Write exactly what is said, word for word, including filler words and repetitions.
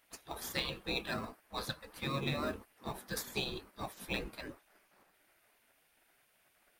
of Saint Peter was a peculiar of the See of Lincoln.